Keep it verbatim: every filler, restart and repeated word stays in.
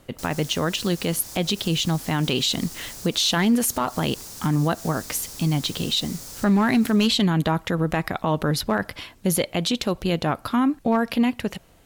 by the George Lucas Educational Foundation, which shines a spotlight on what works in education. For more information on Doctor Rebecca Alber's work, visit edutopia dot com or connect with her